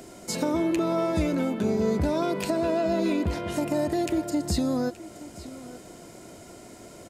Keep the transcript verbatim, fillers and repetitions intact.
Tomboy in a big arcade, I got addicted to it.